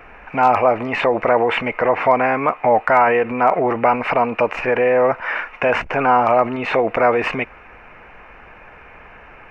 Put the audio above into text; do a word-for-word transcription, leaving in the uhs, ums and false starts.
Na hlavní soupravu s mikrofonem O K jedna Urban Franta Cyril, test na hlavní soupravy s mikrofonem.